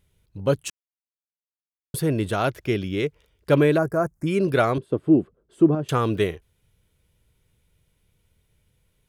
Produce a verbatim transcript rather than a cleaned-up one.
बच्चों से निजात के लिए कमेला का तीन ग्राम सफ़ूफ सुबह शाम दें।